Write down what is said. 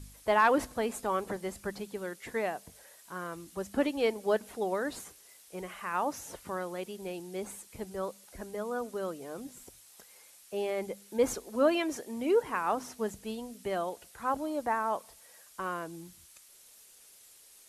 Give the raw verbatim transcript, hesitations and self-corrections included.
that I was placed on for this particular trip um, was putting in wood floors in a house for a lady named Miss Camilla, Camilla Williams. And Miss Williams' new house was being built probably about um,